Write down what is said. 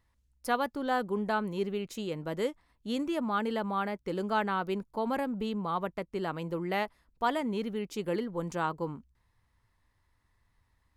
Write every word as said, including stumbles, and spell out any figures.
சவத்துலா குண்டாம் நீர்வீழ்ச்சி என்பது இந்திய மாநிலமான தெலுங்கானாவின் கொமரம் பீம் மாவட்டத்தில் அமைந்துள்ள பல நீர்வீழ்ச்சிகளில் ஒன்றாகும்.